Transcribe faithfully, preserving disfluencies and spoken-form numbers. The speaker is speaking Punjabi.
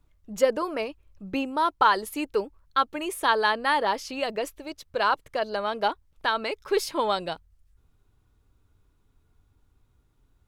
ਜਦੋਂ ਮੈਂ ਬੀਮਾ ਪਾਲਿਸੀ ਤੋਂ ਆਪਣੀ ਸਾਲਾਨਾ ਰਾਸ਼ੀ ਅਗਸਤ ਵਿੱਚ ਪ੍ਰਾਪਤ ਕਰ ਲਵਾਂਗਾ ਤਾਂ ਮੈਂ ਖੁਸ਼ ਹੋਵਾਂਗਾ।